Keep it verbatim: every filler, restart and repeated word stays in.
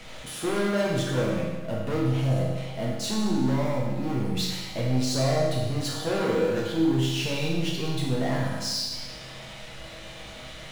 four legs growing, a big head, and two long ears, and he saw to his horror that he was changed into an ass.